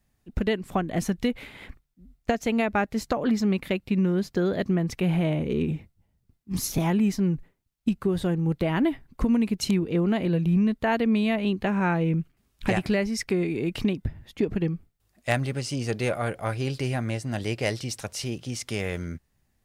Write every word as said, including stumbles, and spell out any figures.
på den front. Altså det, der tænker jeg bare, at det står ligesom ikke rigtig noget sted, at man skal have øh, særlige sådan, i går så en moderne kommunikative evner eller lignende. Der er det mere en, der har, øh, har ja. de klassiske øh, knep styr på dem. Jamen det er præcis, og, det, og, og hele det her med sådan at lægge alle de strategiske... Øh,